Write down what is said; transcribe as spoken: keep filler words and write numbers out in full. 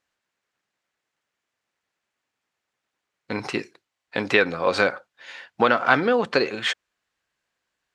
Enti entiendo, o sea, bueno, a mí me gustaría